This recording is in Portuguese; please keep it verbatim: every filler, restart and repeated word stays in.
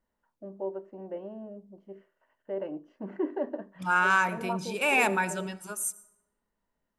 um povo assim bem diferente. Eles Ah, têm uma entendi. É, cultura mais ou bem. menos assim.